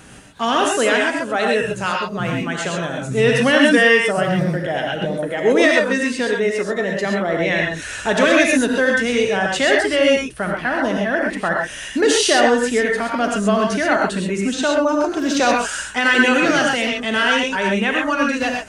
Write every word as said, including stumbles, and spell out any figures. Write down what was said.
Honestly, I have to write it at the top of my, my show notes. It's Wednesday, so I don't forget. I don't forget. Well, we have a busy show today, so we're going to jump right in. Uh, joining us in the third ta- uh, chair today from Pearland Heritage Park, Michelle is here to talk about some volunteer opportunities. Michelle, welcome to the show. And I know your last name, and I, I never want to do that.